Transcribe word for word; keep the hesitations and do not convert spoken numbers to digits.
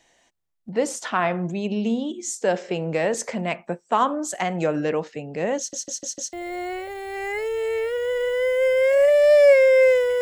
This time, release the fingers, connect the thumbs and your little fingers.